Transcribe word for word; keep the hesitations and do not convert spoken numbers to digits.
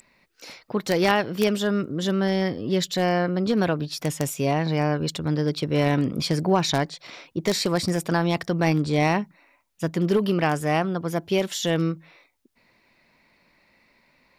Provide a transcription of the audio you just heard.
Kurczę, ja wiem, że, że my jeszcze będziemy robić te sesje, że ja jeszcze będę do ciebie się zgłaszać i też się właśnie zastanawiam, jak to będzie za tym drugim razem, no bo za pierwszym